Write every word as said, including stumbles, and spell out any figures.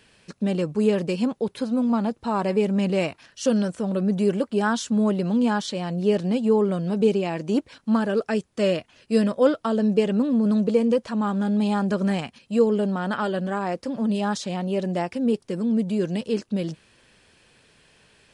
Etmeli, bu yerde hem otuz min manat para vermeli. Şondan soňra müdürlük ýaş mollimiň ýaşaýan ýerine ýollanma berýär diýip Maral aýtdy. Ýöne ol alym berimiň munyň bilen de tamamlanmaýandygyny, ýollanmany alan raýatyň ony ýaşaýan ýerindäki mekdebiň müdürine eltmeli.